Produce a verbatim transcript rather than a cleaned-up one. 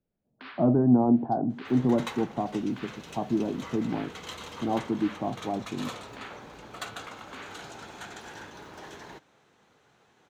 Other non-patent intellectual property, such as copyright and trademark, can also be cross-licensed.